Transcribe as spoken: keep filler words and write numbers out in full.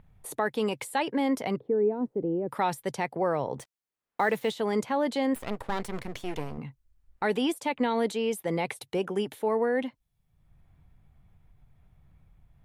sparking excitement and curiosity across the tech world. Artificial intelligence and quantum computing. Are these technologies the next big leap forward?